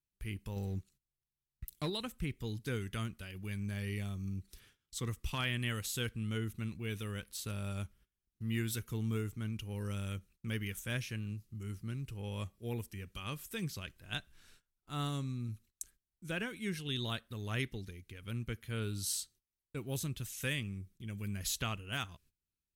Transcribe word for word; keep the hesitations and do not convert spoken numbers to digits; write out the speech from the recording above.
people, a lot of people do, don't they, when they um, sort of pioneer a certain movement, whether it's a musical movement or a, maybe a fashion movement or all of the above, things like that. Um, they don't usually like the label they're given because it wasn't a thing, you know, when they started out.